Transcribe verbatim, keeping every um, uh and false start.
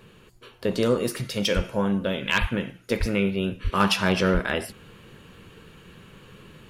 The deal is contingent upon the enactment designating Large Hydro as